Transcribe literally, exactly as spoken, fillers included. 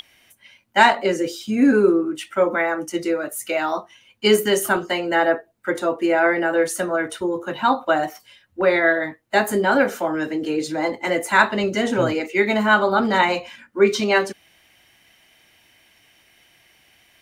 That is a huge program to do at scale. Is this something that a Protopia or another similar tool could help with, where that's another form of engagement and it's happening digitally? If you're going to have alumni reaching out to